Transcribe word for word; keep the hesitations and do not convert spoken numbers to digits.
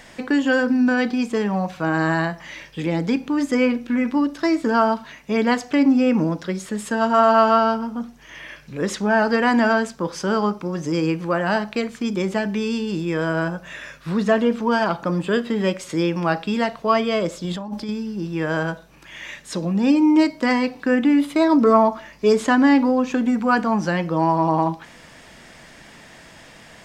Que je me disais enfin, je viens d'épouser le plus beau trésor, et là se plaignait mon triste sort. Le soir de la noce pour se reposer, voilà qu'elle s'y déshabille. Vous allez voir comme je fus vexé, moi qui la croyais si gentille. Son nez n'était que du fer blanc, et sa main gauche du bois dans un gant.